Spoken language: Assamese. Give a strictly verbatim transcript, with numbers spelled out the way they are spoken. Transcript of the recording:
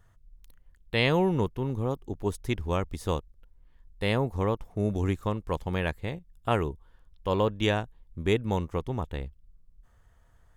তেওঁৰ নতুন ঘৰত উপস্থিত হোৱাৰ পিছত, তেওঁ ঘৰত সোঁ ভৰিখন প্ৰথমে ৰাখে আৰু তলত দিয়া বেদ মন্ত্ৰটো মাতে।